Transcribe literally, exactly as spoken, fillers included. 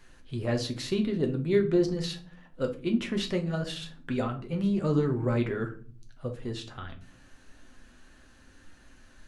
He has succeeded in the mere business of interesting us beyond any other writer of his time.